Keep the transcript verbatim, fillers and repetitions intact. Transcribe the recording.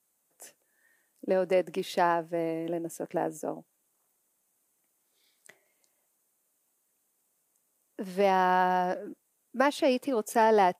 לעודד גישה ולנסות לעזור. ומה שהייתי רוצה לה,